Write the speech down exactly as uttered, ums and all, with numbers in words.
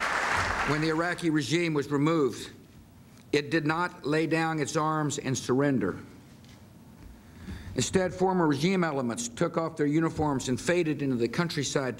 When the Iraqi regime was removed, it did not lay down its arms and surrender. Instead, former regime elements took off their uniforms and faded into the countryside